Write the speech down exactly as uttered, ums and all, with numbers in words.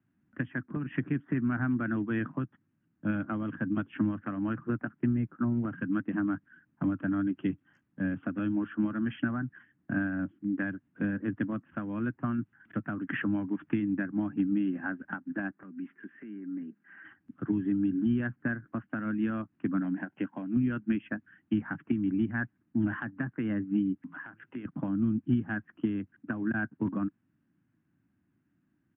تشکر شکیب صاحب. من هم به نوبه خود اول خدمت شما سلامای خود تقدیم میکنم و خدمت همه هموطنانی که صدای ما شما را میشنوند. در ارتباط سوالتان طوری که شما گفتین در ماه می از هفده تا بیست و سه می روز ملی است در استرالیا که به نام هفته قانون یاد میشه. این هفته ملی هست. هدف از این هفته قانون ای هست که دولت ارگان